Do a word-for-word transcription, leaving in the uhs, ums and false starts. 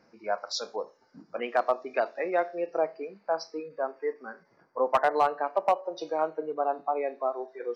media tersebut. Peningkatan tiga T yakni tracking, testing, dan treatment merupakan langkah tepat pencegahan penyebaran varian baru virus